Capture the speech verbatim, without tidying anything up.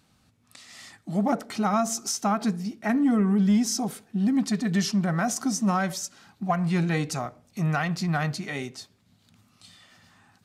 Robert Claas started the annual release of limited edition Damascus knives one year later, in nineteen ninety-eight.